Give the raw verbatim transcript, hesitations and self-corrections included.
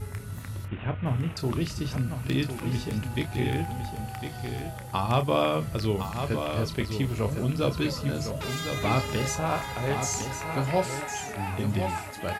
Ich habe noch nicht so richtig ein Bild für mich entwickelt, aber, also aber perspektivisch also, auf unser Business, war besser als gehofft in dem zweiten